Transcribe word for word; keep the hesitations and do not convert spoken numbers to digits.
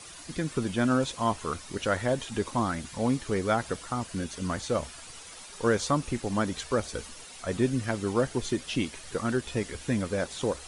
Thank him for the generous offer, which I had to decline owing to a lack of confidence in myself, or as some people might express it, I didn't have the requisite cheek to undertake a thing of that sort.